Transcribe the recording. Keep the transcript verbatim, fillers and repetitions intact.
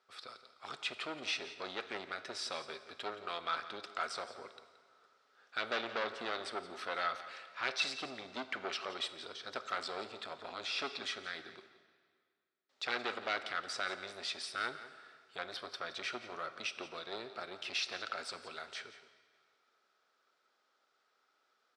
افتاد. آخه چطور میشه با یه قیمت ثابت به طور نامحدود غذا خورد؟ اولین بار که یانس به بوفه رفت هر چیزی که میدید تو بشقابش میذاشت، حتی غذاهایی که تا به حال شکلشو ندیده بود. چند دقیقه بعد که همه سر میز نشستن، یانس متوجه شد مربیش دوباره برای کشیدن غذا بلند شد.